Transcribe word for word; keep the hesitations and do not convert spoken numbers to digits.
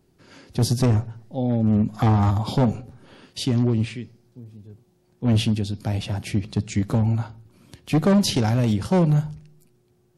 就是这样。Om 啊 Hum， 先问讯，问讯就问讯就是拜下去，就鞠躬了。鞠躬起来了以后呢，